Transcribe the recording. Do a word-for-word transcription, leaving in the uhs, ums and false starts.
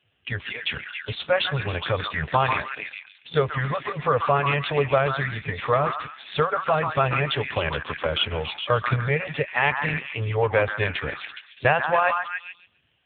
your future, especially when it comes to your finances. So if you're looking for a financial advisor you can trust, certified financial planner professionals are committed to acting in your best interest. That's why